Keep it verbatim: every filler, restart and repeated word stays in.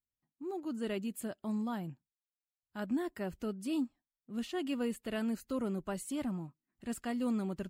могут зародиться онлайн. Однако в тот день, вышагивая из стороны в сторону по серому, раскаленному тротуару,